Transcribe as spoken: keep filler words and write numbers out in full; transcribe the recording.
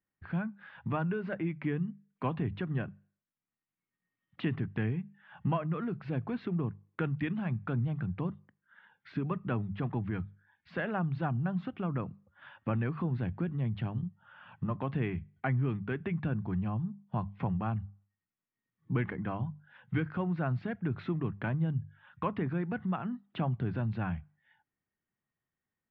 khác và đưa ra ý kiến có thể chấp nhận. Trên thực tế, mọi nỗ lực giải quyết xung đột cần tiến hành càng nhanh càng tốt. Sự bất đồng trong công việc sẽ làm giảm năng suất lao động, và nếu không giải quyết nhanh chóng, nó có thể ảnh hưởng tới tinh thần của nhóm hoặc phòng ban. Bên cạnh đó, việc không dàn xếp được xung đột cá nhân có thể gây bất mãn trong thời gian dài